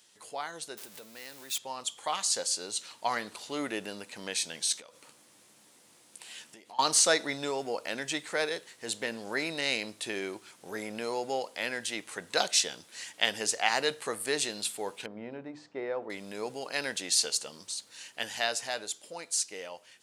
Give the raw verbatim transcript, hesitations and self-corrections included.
requires that the demand response processes are included in the commissioning scope. The on-site renewable energy credit has been renamed to renewable energy production and has added provisions for community scale renewable energy systems and has had its point scale